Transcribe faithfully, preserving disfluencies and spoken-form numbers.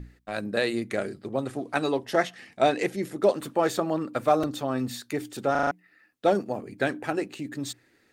And there you go, the wonderful Analog Trash. And if you've forgotten to buy someone a Valentine's gift today, don't worry, don't panic. You can